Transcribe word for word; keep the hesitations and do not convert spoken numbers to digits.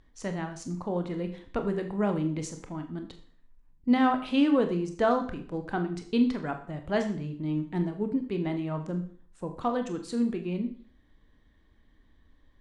said Alison cordially, but with a growing disappointment. Now, here were these dull people coming to interrupt their pleasant evening, and there wouldn't be many of them, for college would soon begin.